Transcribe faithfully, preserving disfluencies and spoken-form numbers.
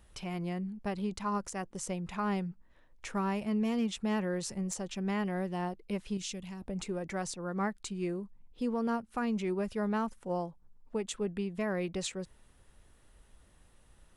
Tanyan, but he talks at the same time. Try and manage matters in such a manner that if he should happen to address a remark to you, he will not find you with your mouth full, which would be very disrespectful.